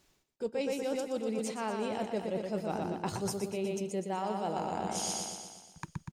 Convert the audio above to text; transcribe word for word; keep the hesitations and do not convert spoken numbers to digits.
Gobeithio dy fod wedi talu ar gyfer y cyfan achos bu gei di dy ddal fel arall.